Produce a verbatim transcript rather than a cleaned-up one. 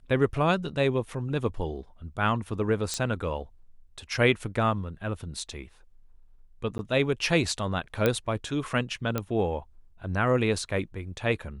They replied that they were from Liverpool and bound for the river Senegal to trade for gum and elephant's teeth, but that they were chased on that coast by two French men of war and narrowly escaped being taken.